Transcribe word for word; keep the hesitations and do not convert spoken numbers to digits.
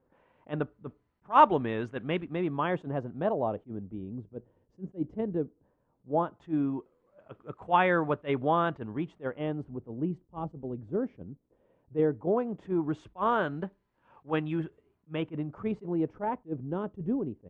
And the, the problem is that maybe, maybe Meyerson hasn't met a lot of human beings, but since they tend to want to acquire what they want and reach their ends with the least possible exertion, they're going to respond when you make it increasingly attractive not to do anything.